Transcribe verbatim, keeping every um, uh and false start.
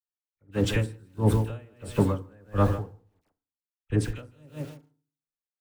когда часть из двух тает, освобождая проход. Предсказание